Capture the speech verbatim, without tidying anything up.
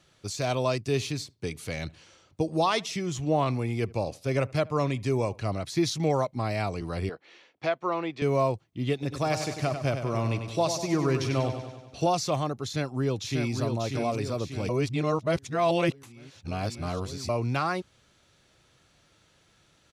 The satellite dishes, big fan. But why choose one when you get both? They got a pepperoni duo coming up. See, this is more up my alley right here. Pepperoni duo, you're getting the, the classic, classic cup pepperoni, pepperoni plus, plus the original, plus one hundred percent real cheese, real unlike cheese, a lot of these other places. You know, nice, nice. So nine.